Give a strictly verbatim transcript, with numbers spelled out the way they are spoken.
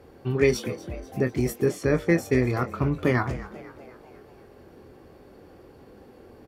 ratio, that is the surface area compared